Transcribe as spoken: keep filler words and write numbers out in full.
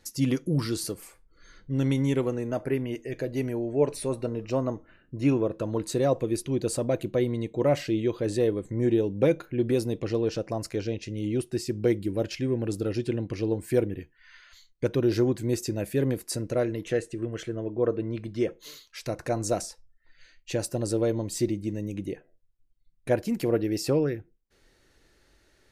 в стиле ужасов, номинированный на премии Academy Award, созданный Джоном Дилвортом. Мультсериал повествует о собаке по имени Кураж и ее хозяевах Мюриэл Бек, любезной пожилой шотландской женщине, и Юстасе Бегги, ворчливом и раздражительном пожилом фермере, которые живут вместе на ферме в центральной части вымышленного города Нигде, штат Канзас, часто называемом Середина Нигде. Картинки вроде веселые.